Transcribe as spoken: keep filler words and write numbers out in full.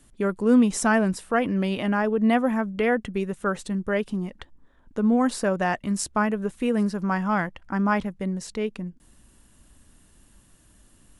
Your gloomy silence frightened me, and I would never have dared to be the first in breaking it, the more so that, in spite of the feelings of my heart, I might have been mistaken.